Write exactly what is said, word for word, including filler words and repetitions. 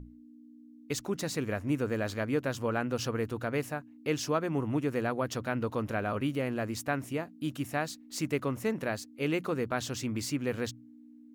Escuchas el graznido de las gaviotas volando sobre tu cabeza, el suave murmullo del agua chocando contra la orilla en la distancia, y quizás, si te concentras, el eco de pasos invisibles resuena.